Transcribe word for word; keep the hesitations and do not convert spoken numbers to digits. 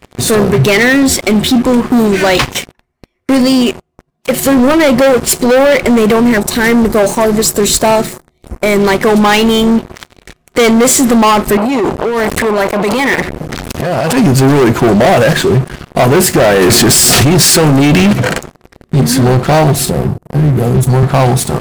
for beginners and people who, like, really, if they want to go explore and they don't have time to go harvest their stuff and, like, go mining, then this is the mod for you, or if you're, like, a beginner. Yeah, I think it's a really cool mod, actually. Oh, this guy is just, he's so needy. Needs some more cobblestone. There you go, there's more cobblestone.